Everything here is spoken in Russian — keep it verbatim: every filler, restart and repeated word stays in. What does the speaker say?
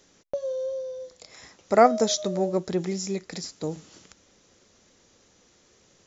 правда что бога приблизили к кресту